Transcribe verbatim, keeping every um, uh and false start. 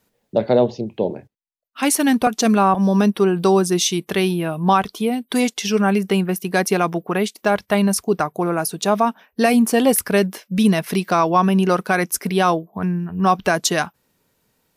dar care au simptome. Hai să ne întoarcem la momentul douăzeci și trei martie. Tu ești jurnalist de investigație la București, dar te-ai născut acolo la Suceava. Le-ai înțeles, cred, bine frica oamenilor care îți scriau în noaptea aceea.